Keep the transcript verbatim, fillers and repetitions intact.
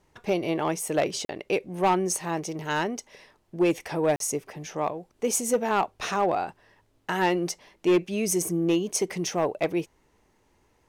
in isolation. It runs hand in hand with coercive control. This is about power, and the abusers need to control everything.